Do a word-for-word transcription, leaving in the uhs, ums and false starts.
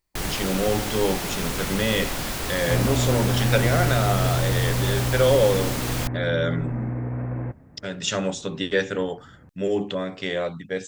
Cucino molto, cucino per me, eh, non sono vegetariana, eh, però ehm, eh, diciamo sto dietro molto anche a diversi